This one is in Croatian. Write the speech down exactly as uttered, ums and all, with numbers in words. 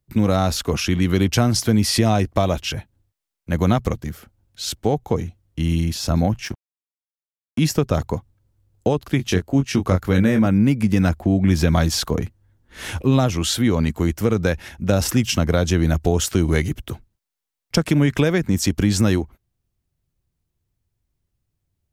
raskoš ili veličanstveni sjaj palače, nego naprotiv, spokoj i samoću. Isto tako, otkriće kuću kakve nema nigdje na kugli zemaljskoj. Lažu svi oni koji tvrde da slična građevina postoji u Egiptu. Čak i moji klevetnici priznaju